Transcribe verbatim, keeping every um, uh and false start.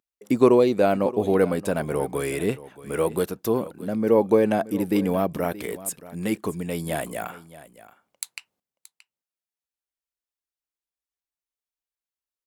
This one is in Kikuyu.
igũrũ wa ithano ũhũre maita na mĩrongo ĩrĩ, mĩrongo ĩtatũ na mĩrongo ĩna irĩ thĩinĩ wa brackets nĩ ikũmi na inyanya.